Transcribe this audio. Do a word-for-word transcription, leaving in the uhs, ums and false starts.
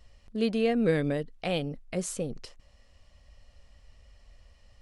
Lydia murmured an assent.